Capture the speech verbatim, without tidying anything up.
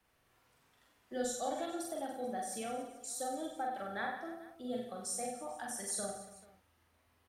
Los órganos de la Fundación son el Patronato y el Consejo Asesor.